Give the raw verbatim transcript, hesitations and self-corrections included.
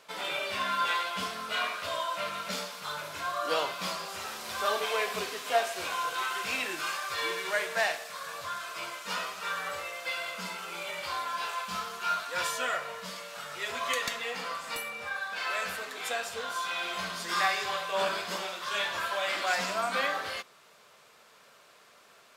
Yo, tell me waiting for the contestants, the eaters. We'll be right back. Yes, sir. Yeah, we getting in. Waiting for contestants. See, now you want to throw everything in the drink before anybody, you know what I mean?